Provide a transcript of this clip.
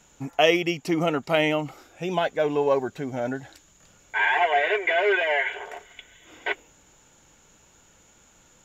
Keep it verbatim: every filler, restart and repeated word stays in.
eighty, two hundred pound. He might go a little over two hundred. I let him go there.